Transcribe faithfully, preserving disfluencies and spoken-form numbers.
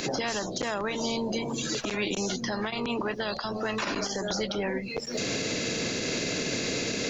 byarabyawe n'indi ibi in determining whether a company is subsidiary